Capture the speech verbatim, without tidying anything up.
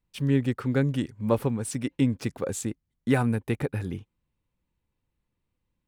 ꯀꯥꯁꯃꯤꯔꯒꯤ ꯈꯨꯡꯒꯪꯒꯤ ꯃꯐꯝ ꯑꯁꯤꯒꯤ ꯏꯪ-ꯆꯤꯛꯄ ꯑꯁꯤ ꯌꯥꯝꯅ ꯇꯦꯛꯈꯠꯍꯜꯂꯤ꯫